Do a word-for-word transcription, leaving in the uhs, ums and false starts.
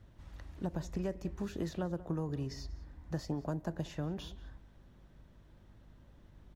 La pastilla tipus és la de color gris, de cinquanta caixons,